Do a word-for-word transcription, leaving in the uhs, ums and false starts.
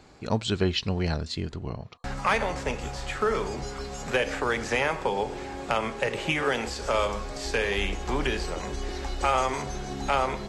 the observational reality of the world. I don't think it's true that, for example, um, adherents of, say, Buddhism um, um,